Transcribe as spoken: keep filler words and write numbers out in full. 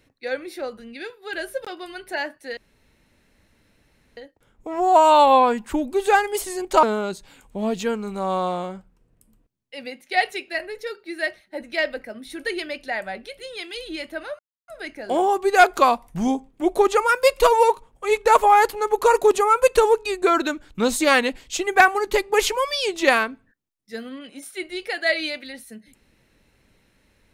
Görmüş olduğun gibi burası babamın tahtı. Vay, çok güzelmiş sizin tahtınız. Vay canına. Evet, gerçekten de çok güzel. Hadi gel bakalım, şurada yemekler var. Gidin yemeği ye, tamam mı bakalım? Aa, bir dakika. Bu bu kocaman bir tavuk. İlk defa hayatımda bu kadar kocaman bir tavuk gördüm. Nasıl yani? Şimdi ben bunu tek başıma mı yiyeceğim? Canının istediği kadar yiyebilirsin.